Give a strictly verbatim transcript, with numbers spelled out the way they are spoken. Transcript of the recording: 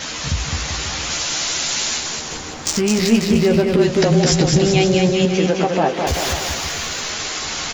Свяжите себя готовы к тому, чтобы меня не умеете закопать.